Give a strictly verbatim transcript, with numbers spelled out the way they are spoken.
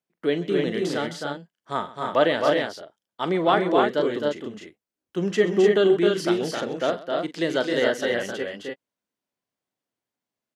Twenty मिनिट्सान? हां, हां, बरें आसा, बरें आसा. आमी वाट पळयतात तुमची. तुमचें टोटल बील सांगूंक शकता, कितलें जातलें ह्या सगळ्याचें?